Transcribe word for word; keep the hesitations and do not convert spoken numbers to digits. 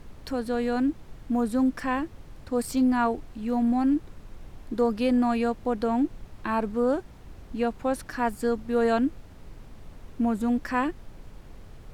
थजयन मजुंखा थसिङाव Yemen दगेनयपदं आरबो यफसखाजोबयन मजुंखा